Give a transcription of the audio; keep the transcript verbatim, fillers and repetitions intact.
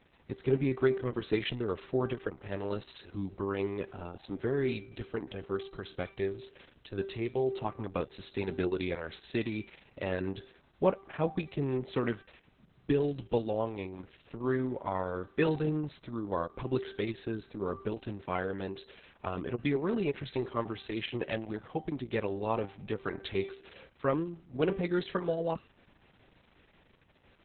It's going to be a great conversation. There are four different panelists who bring uh, some very different, diverse perspectives to the table, talking about sustainability in our city and what, how we can sort of build belonging through our buildings, through our public spaces, through our built environment. Um, it'll be a really interesting conversation, and we're hoping to get a lot of different takes from Winnipeggers from Malwa.